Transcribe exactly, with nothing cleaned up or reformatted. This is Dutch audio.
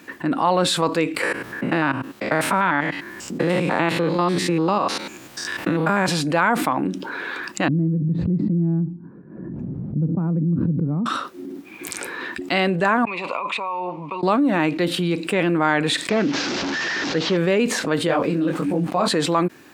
En alles wat ik ja, ervaar, weet ik eigenlijk langs die lat. En op basis daarvan ja, neem ik beslissingen, bepaal ik mijn gedrag. En daarom is het ook zo belangrijk dat je je kernwaardes kent. Dat je weet wat jouw innerlijke kompas is. Lang